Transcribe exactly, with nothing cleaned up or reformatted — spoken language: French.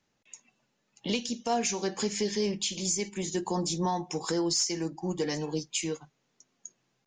L'équipage aurait préféré utiliser plus de condiments pour rehausser le goût de la nourriture.